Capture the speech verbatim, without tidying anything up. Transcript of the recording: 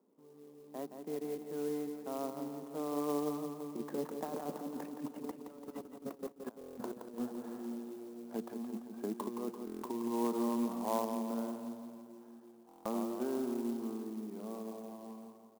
Spirito Santo di questa et in saecula saeculorum. Amen. Alleluia.